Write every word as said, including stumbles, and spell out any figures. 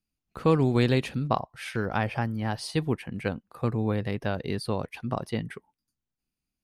科卢维雷城堡是爱沙尼亚西部城镇科卢维雷的一座城堡建筑。